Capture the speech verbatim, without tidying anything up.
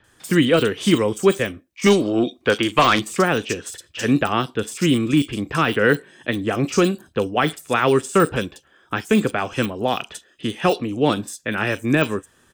Three other heroes with him, Zhu Wu, the divine strategist, Chen Da, the stream-leaping tiger, and Yang Chun, the white flower serpent. I think about him a lot. He helped me once, and I have never...